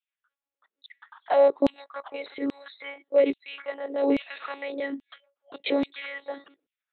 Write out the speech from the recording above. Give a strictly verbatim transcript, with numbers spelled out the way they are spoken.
abakomoka ku isi hose bari kwigana nawe akamenya icyongereza